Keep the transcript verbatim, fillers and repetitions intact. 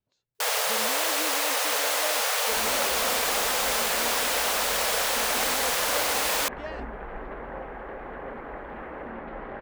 The more you live together, the more